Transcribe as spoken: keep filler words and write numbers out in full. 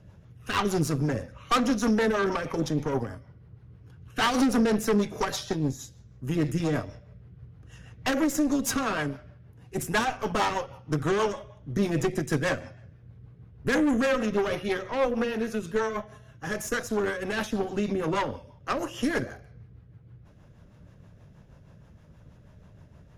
Thousands of men, hundreds of men are in my coaching program. Thousands of men send me questions via D M. Every single time, it's not about the girl being addicted to them. Very rarely do I hear, oh man, this is girl, I had sex with her and now she won't leave me alone. I don't hear that.